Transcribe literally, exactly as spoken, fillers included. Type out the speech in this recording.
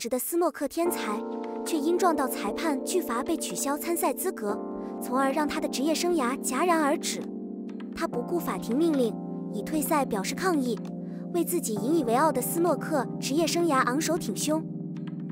值的斯诺克天才，却因撞到裁判拒罚被取消参赛资格，从而让他的职业生涯戛然而止。他不顾法庭命令，以退赛表示抗议，为自己引以为傲的斯诺克职业生涯昂首挺胸。